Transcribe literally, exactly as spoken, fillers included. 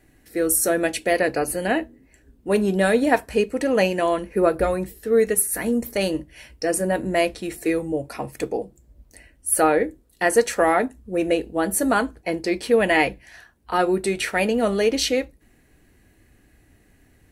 Feels so much better, doesn't it? When you know you have people to lean on who are going through the same thing, doesn't it make you feel more comfortable? So, as a tribe, we meet once a month and do Q and A. I will do training on leadership